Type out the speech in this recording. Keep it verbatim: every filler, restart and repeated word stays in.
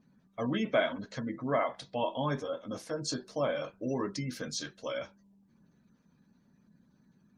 A rebound can be grabbed by either an offensive player or a defensive player.